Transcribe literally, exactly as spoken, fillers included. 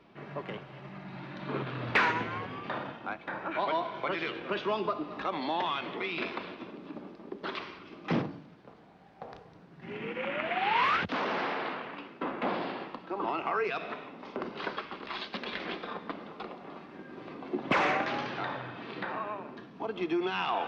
Okay. I, uh-oh. What, what'd you do? Press wrong button. Come on, please. Come on, hurry up. What did you do now?